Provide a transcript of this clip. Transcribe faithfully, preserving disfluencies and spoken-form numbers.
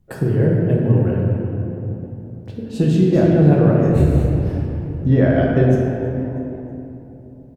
clear and well written. So she, yeah, does that right. Yeah, it's